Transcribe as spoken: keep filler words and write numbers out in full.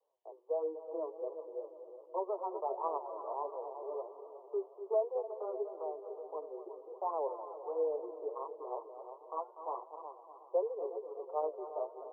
and very filled yesterday, overhung by almonds all day yellow, whose slender curving branches formed a leafy bower where a leafy half melt, half top, bending over to the garden